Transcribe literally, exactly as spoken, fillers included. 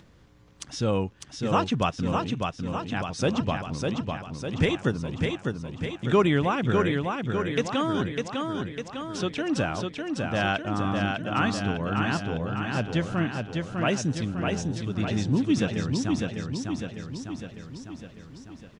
So, so you thought you bought the movie. You bought the movie. Apple said you bought them. Said you bought them. You paid for them. You paid for them. You paid. You go to your library. You go to your library. It's gone. It's gone. It's gone. So it turns out. So it turns out that that the iStore and Apple have different have different licensing licenses with each of these movies that they were selling.